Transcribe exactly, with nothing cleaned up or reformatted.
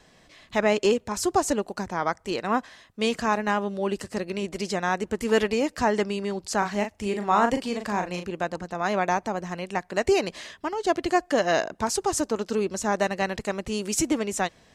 හැබැයි ඒ පසුපස ලොකු කතාවක් තියෙනවා. මේ කාරණාව මූලික කරගෙන ඉදිරි ජනාධිපතිවරණය කල් දැමීමේ උත්සාහයක් තියෙනවාද කියන කාරණේ පිළිබඳව තමයි වඩාත් අවධානයට ලක් කරලා තියෙන්නේ. මනෝජ් අපි ටිකක් පසුපස තොරතුරු විමසා දැනගන්නට කැමති විසි දෙවෙනි